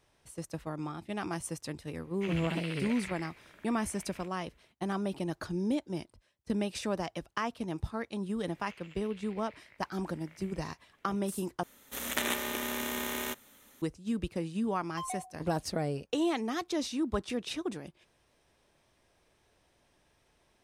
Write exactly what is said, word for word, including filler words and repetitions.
sister for a month. You're not my sister until your rules right. dues run out. You're my sister for life. And I'm making a commitment to make sure that if I can impart in you and if I can build you up, that I'm going to do that. I'm making a with you because you are my sister. That's right. And not just you, but your children.